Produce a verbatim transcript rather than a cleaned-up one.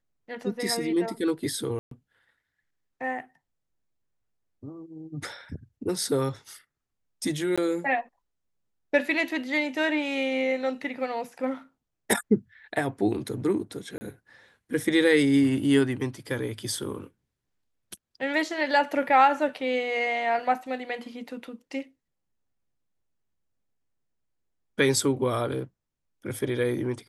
nel tuo Tutti si segreto? dimenticano chi sono. Eh, Mm, Non so, ti giuro. eh, perfino i tuoi genitori non ti riconoscono. Eh, appunto, è brutto, cioè, preferirei io dimenticare chi sono. E invece nell'altro caso che al massimo dimentichi tu tutti. Penso uguale, preferirei dimenticare